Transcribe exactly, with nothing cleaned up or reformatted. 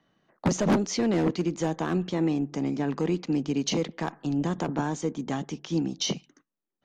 Questa funzione è utilizzata ampiamente negli algoritmi di ricerca in database di dati chimici.